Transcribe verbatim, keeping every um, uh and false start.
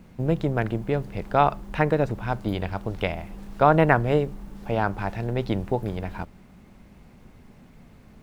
ไม่กินมันกินเปรี้ยวเผ็ดก็ท่านก็จะสุขภาพดีนะครับคนแก่ก็แนะนำให้พยายามพาท่านไม่กินพวกนี้นะครับ